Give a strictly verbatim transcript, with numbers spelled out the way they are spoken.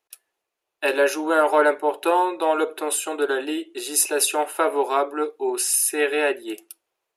Elle a joué un rôle important dans l'obtention de la législation favorable aux céréaliers.